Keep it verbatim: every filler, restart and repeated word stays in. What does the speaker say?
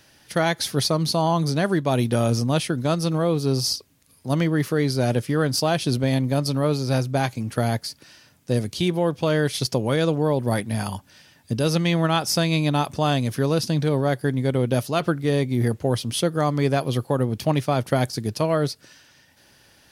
tracks for some songs, and everybody does, unless you're Guns N' Roses. Let me rephrase that. If you're in Slash's band, Guns N' Roses has backing tracks. They have a keyboard player. It's just the way of the world right now. It doesn't mean we're not singing and not playing. If you're listening to a record and you go to a Def Leppard gig, you hear Pour Some Sugar on Me, that was recorded with twenty-five tracks of guitars.